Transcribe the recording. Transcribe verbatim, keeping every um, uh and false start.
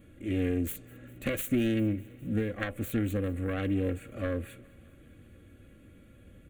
is testing the officers on a variety of, of